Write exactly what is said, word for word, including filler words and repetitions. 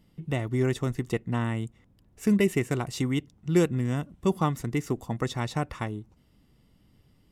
แด่วีรชนสิบเจ็ดนายซึ่งได้เสียสละชีวิตเลือดเนื้อเพื่อความสันติสุขของประชาชาติไทย